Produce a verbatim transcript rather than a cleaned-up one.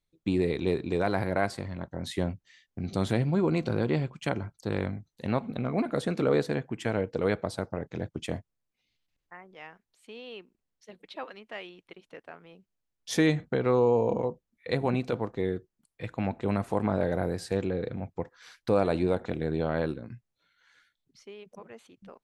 pide, le, le da las gracias en la canción. Entonces es muy bonita, deberías escucharla. Te- en, ot- en alguna ocasión te la voy a hacer escuchar, a ver, te la voy a pasar para que la escuches. Ah, ya. Sí, se escucha bonita y triste también. Sí, pero es bonito porque es como que una forma de agradecerle, digamos, por toda la ayuda que le dio a él. Sí, pobrecito.